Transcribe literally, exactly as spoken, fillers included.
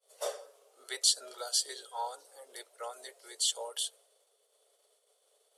with sunglasses on and apron with shorts.